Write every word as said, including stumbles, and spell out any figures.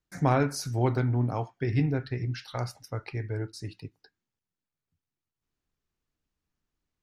Erstmals wurden nun auch Behinderte im Straßenverkehr berücksichtigt.